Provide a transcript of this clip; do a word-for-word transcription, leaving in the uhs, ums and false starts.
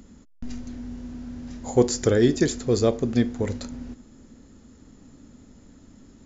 ход строительства западный порт